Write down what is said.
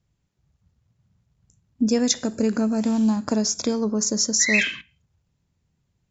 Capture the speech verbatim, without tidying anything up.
девочка приговоренная к расстрелу в ссср